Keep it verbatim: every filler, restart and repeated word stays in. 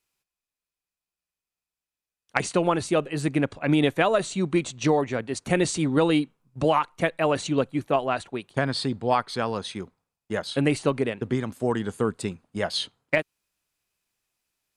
I still want to see how is it going to. I mean, if L S U beats Georgia, does Tennessee really block te- L S U like you thought last week? Tennessee blocks L S U. Yes, and they still get in to beat them forty to thirteen. Yes.